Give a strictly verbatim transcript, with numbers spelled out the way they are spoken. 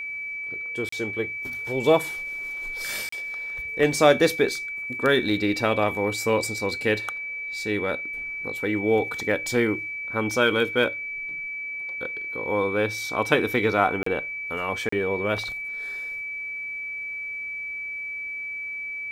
It just simply pulls off. Inside, this bit's greatly detailed, I've always thought since I was a kid. See where, that's where you walk to get to Han Solo's bit. Got all of this. I'll take the figures out in a minute and I'll show you all the rest.